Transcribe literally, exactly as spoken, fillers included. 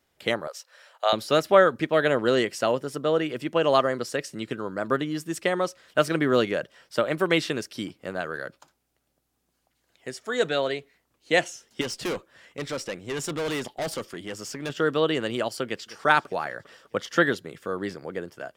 cameras. Um, so that's where people are going to really excel with this ability. If you played a lot of Rainbow Six and you can remember to use these cameras, that's going to be really good. So information is key in that regard. His free ability, yes, he has two. Interesting. This ability is also free. He has a signature ability, and then he also gets Trap Wire, which triggers me for a reason. We'll get into that.